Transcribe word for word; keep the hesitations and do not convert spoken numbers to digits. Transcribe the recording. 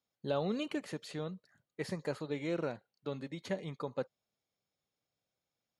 La única excepción es en caso de guerra, donde dicha incompatibilidad